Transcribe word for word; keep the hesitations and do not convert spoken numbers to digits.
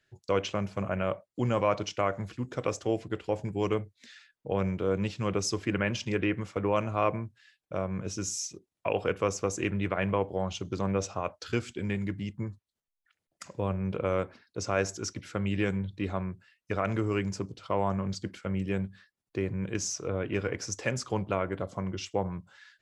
Deutschland von einer unerwartet starken Flutkatastrophe getroffen wurde. Und äh, nicht nur, dass so viele Menschen ihr Leben verloren haben, ähm, es ist auch etwas, was eben die Weinbaubranche besonders hart trifft in den Gebieten. Und äh, das heißt, es gibt Familien, die haben ihre Angehörigen zu betrauern, und es gibt Familien, denen ist äh, ihre Existenzgrundlage davon geschwommen.